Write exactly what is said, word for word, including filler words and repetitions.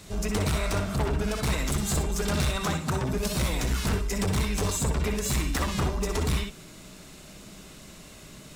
Holding the hand, unfolding the plan. Two souls in a man like gold in a pan. Cooked in the breeze or soaked in the sea. Come go there with me.